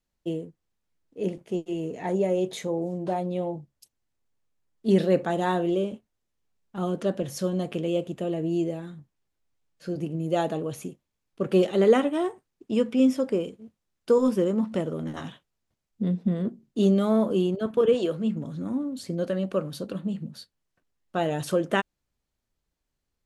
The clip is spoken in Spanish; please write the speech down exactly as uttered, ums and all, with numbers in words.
eh, el que haya hecho un daño irreparable a otra persona, que le haya quitado la vida, su dignidad, algo así. Porque a la larga yo pienso que todos debemos perdonar Ujú. y no, y no por ellos mismos, ¿no? Sino también por nosotros mismos, para soltar